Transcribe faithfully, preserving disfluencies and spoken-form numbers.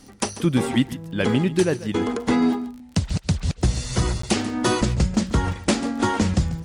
Tout de suite, la minute de la D I L.